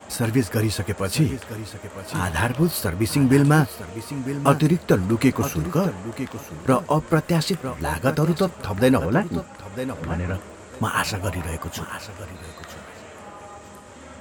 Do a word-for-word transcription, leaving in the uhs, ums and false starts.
service गरिसकेपछि आधारभूत servicing बिलमा अतिरिक्त लुकेको शुल्क र अप्रत्याशित लागतहरू त थप्दैन होला नि भनेर म आशा गरिरहेको छु आशा गरिरहेको छु